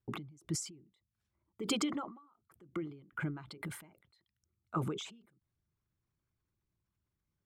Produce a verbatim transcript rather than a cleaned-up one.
in his pursuit that it did not mark the brilliant chromatic effect of which he